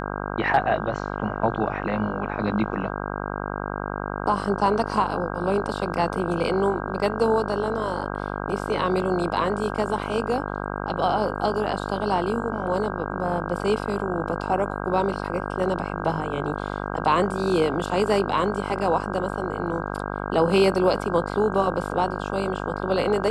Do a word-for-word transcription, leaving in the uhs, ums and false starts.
يحقق بس طموحاته واحلامه والحاجات دي كلها. صح، انت عندك حق والله، انت شجعتني، لانه بجد هو ده اللي انا نفسي اعمله، ان يبقى عندي كذا حاجة ابقى اقدر اشتغل عليهم وانا ب- ب- بسافر وبتحرك وبعمل الحاجات اللي انا بحبها. يعني ابقى عندي، مش عايزة يبقى عندي حاجة واحدة مثلا انه لو هي دلوقتي مطلوبة بس بعد شوية مش مطلوبة، لان